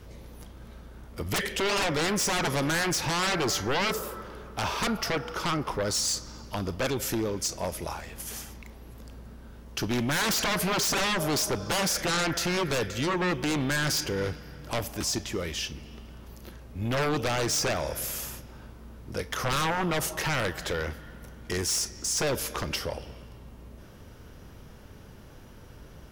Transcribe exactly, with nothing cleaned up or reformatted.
A victory on the inside of a man's heart is worth a hundred conquests on the battlefields of life. To be master of yourself is the best guarantee that you will be master of the situation. Know thyself. The crown of character is self-control.